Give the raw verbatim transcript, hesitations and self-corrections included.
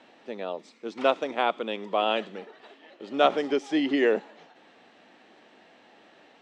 anything else. There's nothing happening behind me. There's nothing to see here.